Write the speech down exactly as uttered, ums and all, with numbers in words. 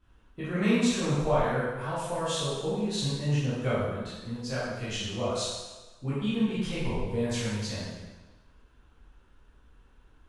It remains to inquire how far so odious an engine of government, in its application to us, would even be capable of answering its end.